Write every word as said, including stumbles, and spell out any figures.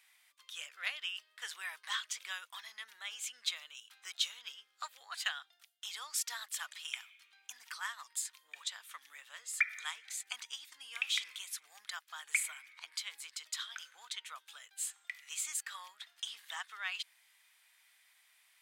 Get ready, because we're about to go on an amazing journey, the journey of water. It all starts up here, in the clouds. Water from rivers, lakes, and even the ocean gets warmed up by the sun and turns into tiny water droplets. This is called evaporation.